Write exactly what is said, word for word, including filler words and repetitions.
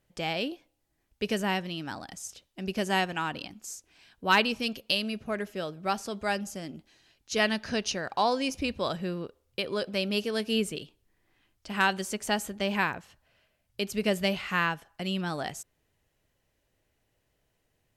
day? Because I have an email list and because I have an audience. Why do you think Amy Porterfield, Russell Brunson, Jenna Kutcher, all these people who it look they make it look easy to have the success that they have? It's because they have an email list.